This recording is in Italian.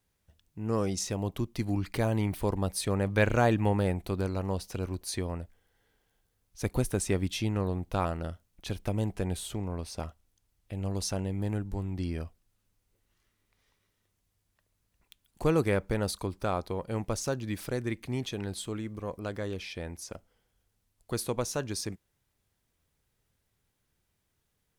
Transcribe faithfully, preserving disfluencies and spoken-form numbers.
Noi siamo tutti vulcani in formazione e verrà il momento della nostra eruzione. Se questa sia vicino o lontana, certamente nessuno lo sa, e non lo sa nemmeno il buon Dio. Quello che hai appena ascoltato è un passaggio di Friedrich Nietzsche nel suo libro La Gaia Scienza. Questo passaggio è semplicemente